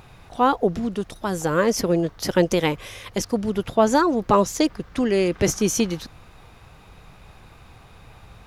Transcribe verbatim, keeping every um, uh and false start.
Au bout de trois ans hein, sur, une, sur un terrain. Est-ce qu'au bout de trois ans, vous pensez que tous les pesticides et tout